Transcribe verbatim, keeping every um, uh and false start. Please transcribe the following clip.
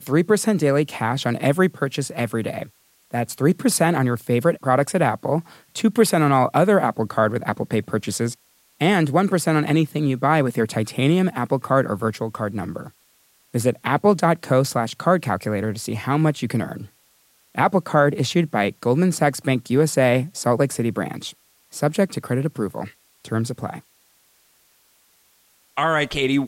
three percent daily cash on every purchase every day. That's three percent on your favorite products at Apple, two percent on all other Apple Card with Apple Pay purchases, and one percent on anything you buy with your titanium Apple Card or virtual card number. Visit apple.co slash card calculator to see how much you can earn. Apple Card issued by Goldman Sachs Bank U S A, Salt Lake City branch. Subject to credit approval. Terms apply. All right, Katie,